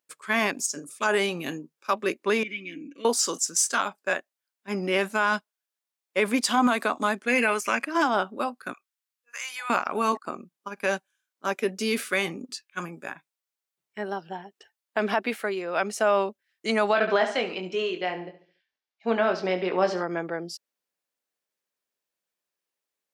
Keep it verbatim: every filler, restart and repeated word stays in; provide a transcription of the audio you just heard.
cramps and flooding and public bleeding and all sorts of stuff. But I never, every time I got my bleed, I was like, ah, oh, welcome. There you are, welcome. Like a, like a dear friend coming back. I love that. I'm happy for you. I'm so, you know, what a blessing indeed. And who knows, maybe it was a remembrance.